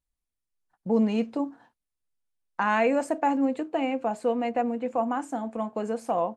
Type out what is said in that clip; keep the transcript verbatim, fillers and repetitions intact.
bonito, aí você perde muito tempo, a sua mente é muita informação para uma coisa só.